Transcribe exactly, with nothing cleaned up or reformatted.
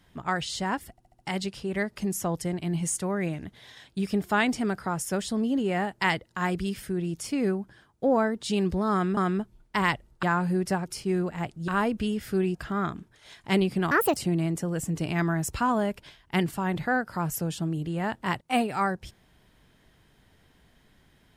our chef, educator, consultant, and historian. You can find him across social media at I B Foodie two or Gene Blum at yahoo dot two at I B Foodie dot com. And you can also tune in to listen to Amaris Pollock and find her across social media at A R P.